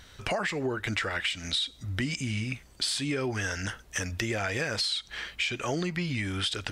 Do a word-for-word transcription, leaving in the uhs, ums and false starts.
Partial word contractions B E, C O N, and D I S should only be used at the